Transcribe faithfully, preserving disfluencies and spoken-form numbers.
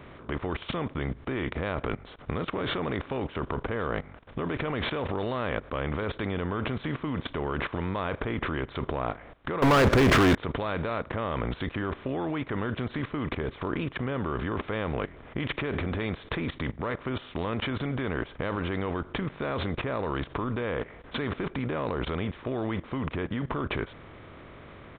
before something big happens. And that's why so many folks are preparing. They're becoming self-reliant by investing in emergency food storage from My Patriot Supply. Go to my patriot supply dot com and secure four-week emergency food kits for each member of your family. Each kit contains tasty breakfasts, lunches, and dinners, averaging over two thousand calories per day. Save fifty dollars on each four-week food kit you purchase.